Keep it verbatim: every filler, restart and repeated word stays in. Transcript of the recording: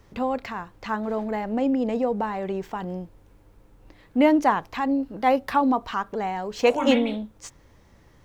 โทษค่ะทางโรงแรมไม่มีนโยบายรีฟันเนื่องจากท่านได้เข้ามาพักแล้วเช็คอิน